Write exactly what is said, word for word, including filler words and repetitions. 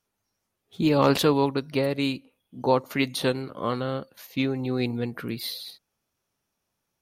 He also worked with Gary Gottfriedson on a few new inventories.